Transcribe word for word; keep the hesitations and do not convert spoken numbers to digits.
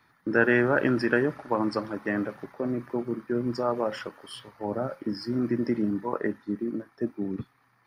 ndareba inzira yo kubanza nkagenda kuko nibwo buryo nzabasha gusohora izindi ndirimbo ebyiri nateguye